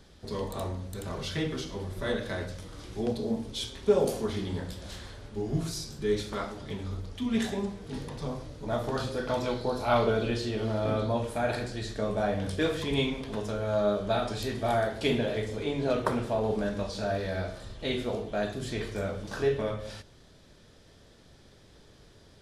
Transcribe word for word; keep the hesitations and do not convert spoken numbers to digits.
Aan wethouder Schepers over veiligheid rondom spelvoorzieningen. Behoeft deze vraag nog enige toelichting? Nou, voorzitter, ik kan het heel kort houden. Er is hier een uh, mogelijk veiligheidsrisico bij een speelvoorziening. Omdat er uh, water zit waar kinderen eventueel in zouden kunnen vallen op het moment dat zij uh, even op, bij toezicht uh, glippen.